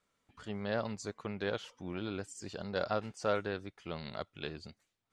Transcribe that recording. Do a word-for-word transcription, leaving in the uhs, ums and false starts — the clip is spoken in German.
Primär- und Sekundärspule lässt sich an der Anzahl der Wicklungen ablesen.